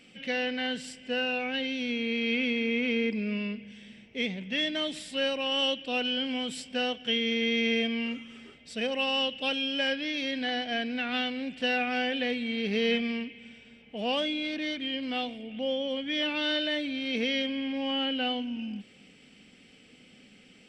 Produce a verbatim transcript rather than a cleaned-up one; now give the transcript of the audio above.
نستعين اهدنا الصراط المستقيم صراط الذين أنعمت عليهم غير المغضوب عليهم ولا الضالين.